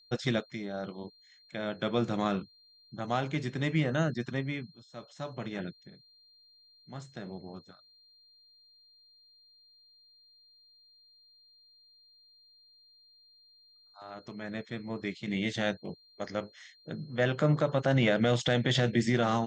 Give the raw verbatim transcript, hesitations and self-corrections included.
अच्छी लगती है यार वो। क्या डबल धमाल, धमाल के जितने भी है ना, जितने भी सब सब बढ़िया लगते हैं। मस्त है वो बहुत ज्यादा। हाँ तो मैंने फिर वो देखी नहीं है शायद वो, मतलब वेलकम का पता नहीं यार, मैं उस टाइम पे शायद बिजी रहा हूँ।